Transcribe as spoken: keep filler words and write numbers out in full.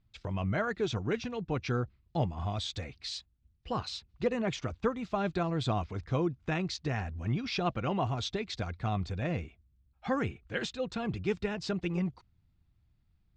from America's original butcher, Omaha Steaks. Plus, get an extra thirty-five dollars off with code THANKSDAD when you shop at omaha steaks dot com today. Hurry, there's still time to give Dad something incredible.